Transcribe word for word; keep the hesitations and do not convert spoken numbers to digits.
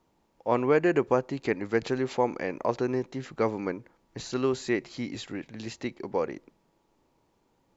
on whether the party can eventually form an alternative government Mister Low said he is realistic about IT